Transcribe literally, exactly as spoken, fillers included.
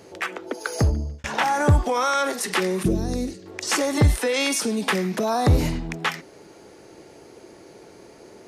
I don't want it to go right. Save your face when you come by.